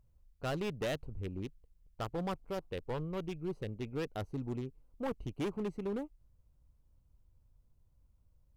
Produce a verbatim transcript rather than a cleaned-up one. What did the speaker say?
কালি death ভেলীত তাপমাত্ৰা তেপন্ন degree centigrade আছিল বুলি মই ঠিকেই শুনিছিলোনে?